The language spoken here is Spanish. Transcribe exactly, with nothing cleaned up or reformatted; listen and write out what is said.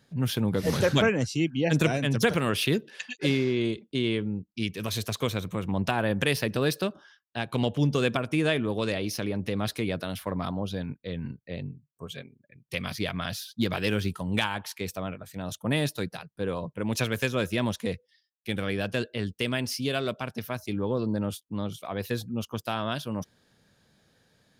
no sé nunca cómo es. Entrepreneurship, bueno, ya está, entre, entrepreneurship y, y, y todas estas cosas, pues montar empresa y todo esto uh, como punto de partida, y luego de ahí salían temas que ya transformamos en, en, en, pues en, en temas ya más llevaderos y con gags que estaban relacionados con esto y tal. Pero, pero muchas veces lo decíamos que, que en realidad el, el tema en sí era la parte fácil, luego donde nos, nos, a veces nos costaba más o nos